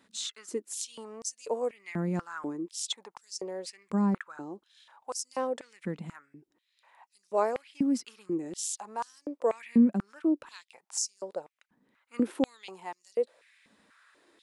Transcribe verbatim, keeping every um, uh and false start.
such as it seems the ordinary allowance to the prisoners in Bridewell was now delivered him, and while he was eating this, a man brought him a little packet sealed up, informing him that it